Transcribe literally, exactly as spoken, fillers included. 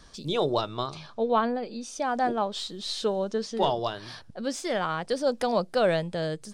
你有玩吗？我玩了一下，但老实说就是不好玩。不是啦，就是跟我个人的